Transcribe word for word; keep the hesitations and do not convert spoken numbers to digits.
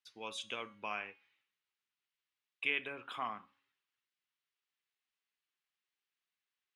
was dubbed by Kader Khan.